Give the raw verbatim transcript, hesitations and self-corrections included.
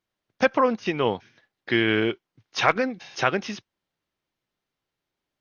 페퍼론치노 그 작은 작은 치즈